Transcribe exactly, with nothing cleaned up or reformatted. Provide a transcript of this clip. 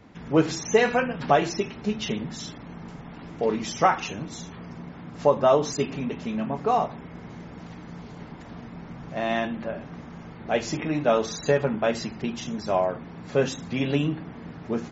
with seven basic teachings or instructions for those seeking the kingdom of God. And uh, basically those seven basic teachings are first dealing with